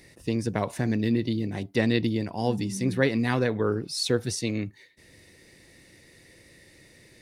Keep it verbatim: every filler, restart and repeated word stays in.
things about femininity and identity and all of these things, right? And now that we're surfacing